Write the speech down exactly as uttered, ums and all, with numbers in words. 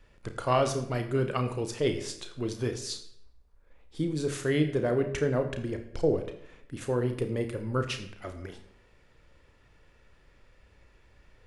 The cause of my good uncle's haste was this. He was afraid that I would turn out to be a poet before he could make a merchant of me.